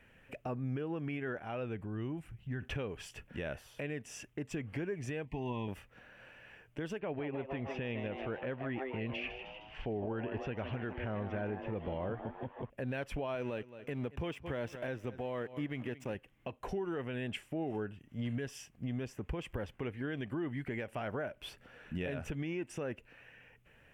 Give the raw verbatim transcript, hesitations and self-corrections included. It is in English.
a millimeter out of the groove, you're toast. Yes. And it's it's a good example of, there's like a weightlifting saying that for every inch forward, it's like one hundred pounds added to the bar. And that's why, like, in the push press, as the bar even gets like a quarter of an inch forward, you miss you miss the push press. But if you're in the groove, you could get five reps. Yeah. And to me, it's like,